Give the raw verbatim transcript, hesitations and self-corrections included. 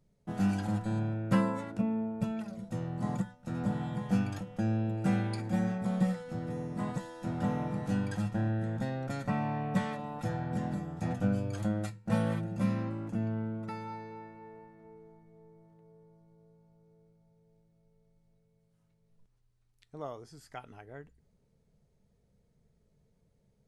Hello, this is Scott Nygaard.